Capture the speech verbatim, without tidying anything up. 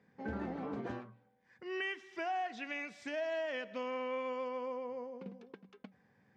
me fez vencedor.